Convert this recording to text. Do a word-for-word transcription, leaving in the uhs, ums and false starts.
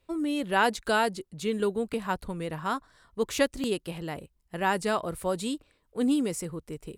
میں راج کاج جن لوگوں کے ہاتھوں میں رہا وہ کشتریہ کہلائے، راجا اور فوجی انہی میں سے ہوتے تھے۔